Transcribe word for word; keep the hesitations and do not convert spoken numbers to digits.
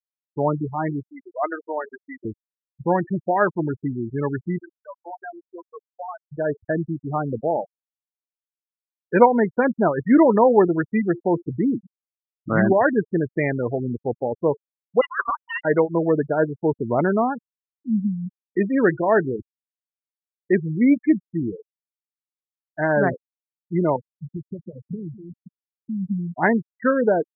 throwing behind receivers, underthrowing receivers, throwing too far from receivers. You know, receivers you know, going down the field for a spot, guys ten feet behind the ball. It all makes sense now. If you don't know where the receiver's supposed to be, right. you are just going to stand there holding the football. So whether I don't know where the guys are supposed to run or not mm-hmm. is irregardless. If we could see it as, right. you know, mm-hmm. I'm sure that